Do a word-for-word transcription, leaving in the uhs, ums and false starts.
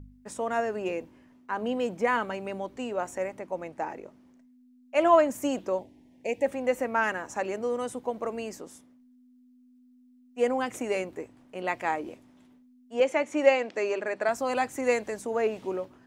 persona de bien, a mí me llama y me motiva a hacer este comentario. El jovencito, este fin de semana, saliendo de uno de sus compromisos, tiene un accidente en la calle. Y ese accidente y el retraso del accidente en su vehículo